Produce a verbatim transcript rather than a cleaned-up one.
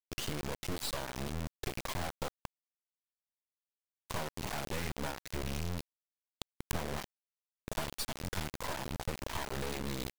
He was resigned to call後也嘅默片後來發生佢講佢頭裏面